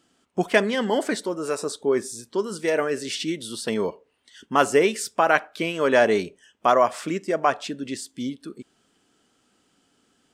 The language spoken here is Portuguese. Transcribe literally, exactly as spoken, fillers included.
Porque a minha mão fez todas essas coisas, e todas vieram a existir, diz o Senhor. Mas eis para quem olharei, para o aflito e abatido de espírito,